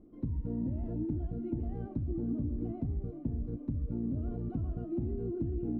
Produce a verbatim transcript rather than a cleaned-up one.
There's nothing else to compare. The thought of you leaves